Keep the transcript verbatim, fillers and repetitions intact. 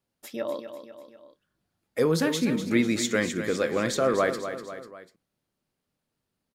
feel. It was actually really strange because like when I started writing